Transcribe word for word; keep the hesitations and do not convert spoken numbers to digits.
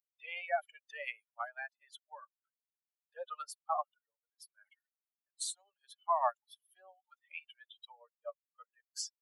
day after day while at his work. Daedalus pondered over this matter, and soon his heart was filled with hatred toward young Perdix.